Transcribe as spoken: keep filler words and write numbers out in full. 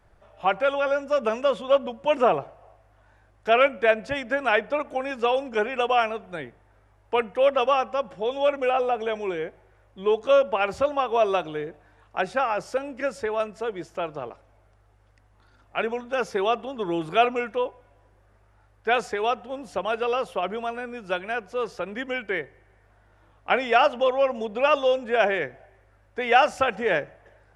हॉटेलवाल्यांचा धंदा सुद्धा दुप्पट झाला, कारण त्यांच्या इथे नाहीतर कोणी जाऊन घरी डबा आणत नाही, पण तो डबा आता फोनवर मिळायला लागल्यामुळे लोक पार्सल मागवायला लागले. अशा असंख्य सेवांचा विस्तार झाला आणि म्हणून त्या सेवातून रोजगार मिळतो, त्या सेवातून समाजाला स्वाभिमानाने जगण्याचं संधी मिळते. आणि याचबरोबर मुद्रा लोन जे आहे ते याचसाठी आहे